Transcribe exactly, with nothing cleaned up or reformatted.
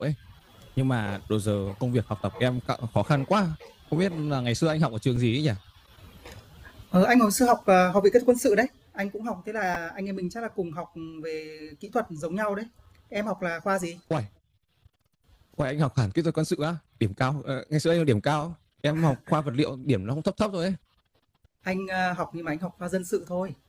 ấy. Nhưng mà đồ giờ công việc học tập em khó khăn quá. Không biết là ngày xưa anh học ở trường gì ấy nhỉ? Ờ, anh hồi xưa học uh, học viện kỹ thuật quân sự đấy. Anh cũng học, thế là anh em mình chắc là cùng học về kỹ thuật giống nhau đấy. Em học là khoa gì? Uầy, Uầy anh học hẳn kỹ thuật quân sự á? Điểm cao, uh, ngày xưa anh điểm cao. Em học khoa vật liệu điểm nó không thấp thấp rồi ấy. Anh uh, học nhưng mà anh học khoa dân sự thôi.